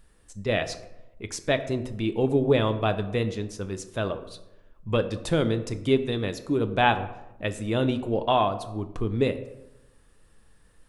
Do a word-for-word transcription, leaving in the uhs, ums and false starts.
desk, expecting to be overwhelmed by the vengeance of his fellows, but determined to give them as good a battle as the unequal odds would permit.